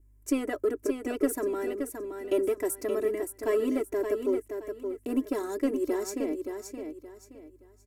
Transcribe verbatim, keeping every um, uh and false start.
ചെയ്ത ഒരു പ്രത്യേക സമ്മാനം എന്റെ കസ്റ്റമറിന് കയ്യിലെത്താത്തപ്പോൾ എനിക്ക് ആകെ നിരാശയായി.